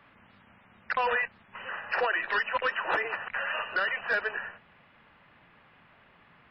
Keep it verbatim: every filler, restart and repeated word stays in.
Charlie twenty, three Charlie twenty, ninety-seven.